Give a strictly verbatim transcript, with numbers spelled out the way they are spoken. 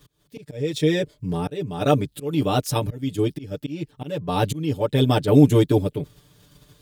તે કહે છે, મારે મારા મિત્રોની વાત સાંભળવી જોઈતી હતી અને બાજુની હોટલમાં જવું જોઈતું હતું.